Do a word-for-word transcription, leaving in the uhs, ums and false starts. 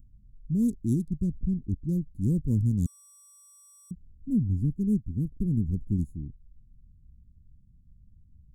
মই এই কিতাপখন এতিয়াও কিয় পঢ়া নাই মই নিজকে লৈ বিৰক্ত অনুভৱ কৰিছোঁ।